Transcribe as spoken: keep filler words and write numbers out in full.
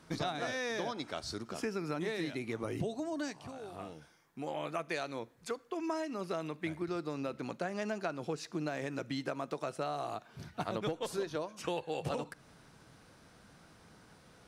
どうにかするから。清作さんについていけばいい。僕もね今日もうだってあのちょっと前のさあのピンク・ロイドになっても大概なんかあの欲しくない変なビー玉とかさあのボックスでしょ。そう。